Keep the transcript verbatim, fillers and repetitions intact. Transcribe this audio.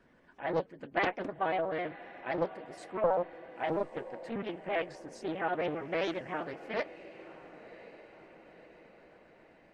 I looked at the back of the violin, I looked at the scroll, I looked at the tuning pegs to see how they were made and how they fit.